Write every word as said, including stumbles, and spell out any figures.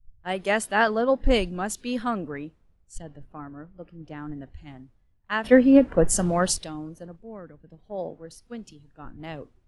"I guess that little pig must be hungry," said the farmer, looking down in the pen, after he had put some more stones and a board over the hole where Squinty had gotten out.